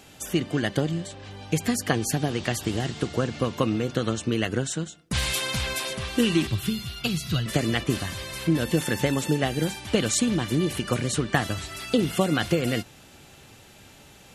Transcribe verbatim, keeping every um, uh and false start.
circulatorios? ¿Estás cansada de castigar tu cuerpo con métodos milagrosos? Lipofit es tu alternativa. No te ofrecemos milagros, pero sí magníficos resultados. Infórmate en el